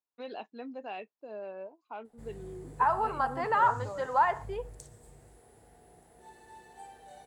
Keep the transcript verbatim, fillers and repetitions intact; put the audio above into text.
من الأفلام بتاعة حرب ال أول ما اتنين طلع مش والكلام ده والّا دلوقتي